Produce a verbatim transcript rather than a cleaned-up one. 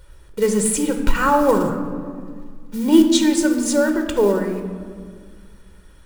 It is a seat of power, nature's observatory.